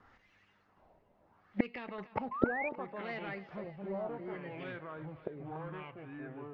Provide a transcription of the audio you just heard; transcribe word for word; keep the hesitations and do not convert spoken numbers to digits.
Fe gafodd pedwar o bobl eraill eu hynafu yn y llyn.